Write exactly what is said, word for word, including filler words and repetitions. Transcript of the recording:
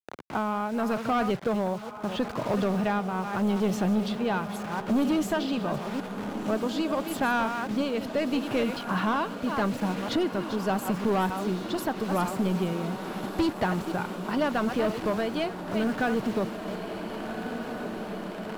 a na základe toho sa všetko odohráva a nedieje sa nič viac. Nedieje sa život. Lebo život sa deje vtedy, keď... Aha, pýtam sa, čo je to tu za situáciu? Čo sa tu vlastne deje? Pýtam sa a hľadám tie odpovede. Na základe týchto